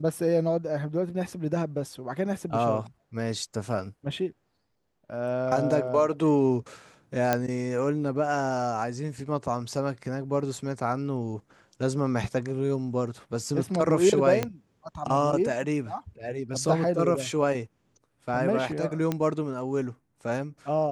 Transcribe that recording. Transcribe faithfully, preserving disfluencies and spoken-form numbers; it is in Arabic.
بس ايه، نقعد احنا دلوقتي بنحسب لدهب بس، وبعد كده نحسب اه لشرم. ماشي اتفقنا. ماشي. عندك آه... برضو، يعني قلنا بقى عايزين في مطعم سمك هناك برضو، سمعت عنه، لازم محتاج له يوم برضو بس اسمه ابو متطرف قير شوية. باين، مطعم ابو اه قير. تقريبا صح. تقريبا، طب بس ده هو حلو متطرف ده. شوية، طب فهيبقى ماشي يحتاج له اه. يوم برضو من اوله، فاهم. اه